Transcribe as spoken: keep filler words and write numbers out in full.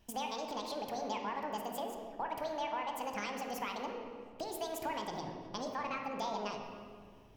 Is there any connection between their orbital distances, or between their orbits and the times of describing them? These things tormented him, and he thought about them day and night.